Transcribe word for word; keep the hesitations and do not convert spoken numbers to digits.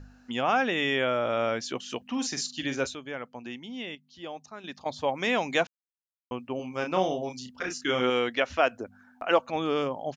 Miral et euh, sur, surtout c'est ce qui les a sauvés à la pandémie et qui est en train de les transformer en GAFA, dont maintenant on dit presque euh, GAFAD. Alors qu'en euh, en